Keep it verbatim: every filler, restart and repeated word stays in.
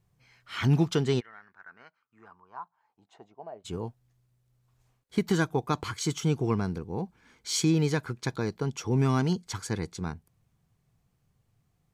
한국전쟁이 일어나는 바람에 유야무야 잊혀지고 말지요. 히트 작곡가 박시춘이 곡을 만들고 시인이자 극작가였던 조명암이 작사를 했지만